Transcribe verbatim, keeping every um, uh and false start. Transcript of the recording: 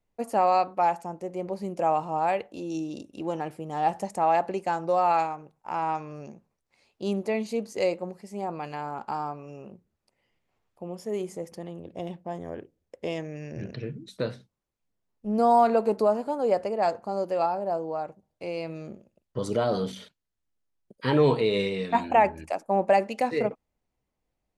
Estaba bastante tiempo sin trabajar y, y bueno, al final hasta estaba aplicando a, a, mm, internships, eh, ¿cómo es que se llaman? A, a, mm, ¿cómo se dice esto en, ing- en español? Em, Entrevistas, no, lo que tú haces cuando ya te, gra- cuando te vas a graduar. Em, posgrados. Ah, no, las eh, prácticas, como prácticas. sí,